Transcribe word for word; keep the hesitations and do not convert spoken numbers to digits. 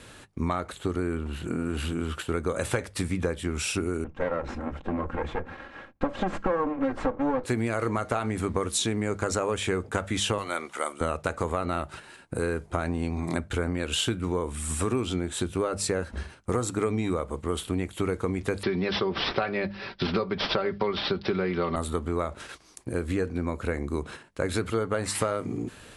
ma, który, którego efekty widać już teraz, no, w tym okresie. To wszystko, co było tymi armatami wyborczymi, okazało się kapiszonem, prawda? Atakowana pani premier Szydło w różnych sytuacjach rozgromiła po prostu. Niektóre komitety nie są w stanie zdobyć w całej Polsce tyle, ile ona zdobyła w jednym okręgu. Także, proszę państwa,